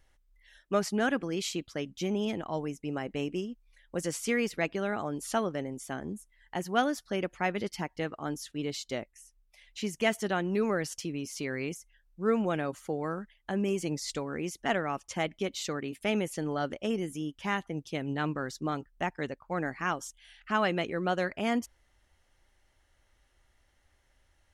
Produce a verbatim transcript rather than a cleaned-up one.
Most notably, she played Ginny in Always Be My Baby, was a series regular on Sullivan and Sons, as well as played a private detective on Swedish Dicks. She's guested on numerous T V series, Room one oh four, Amazing Stories, Better Off Ted, Get Shorty, Famous in Love, A to Z, Kath and Kim, Numbers, Monk, Becker, The Corner House, How I Met Your Mother, and